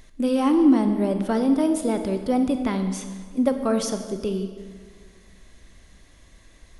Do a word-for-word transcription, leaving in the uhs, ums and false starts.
The young man read Valentine's letter twenty times in the course of the day.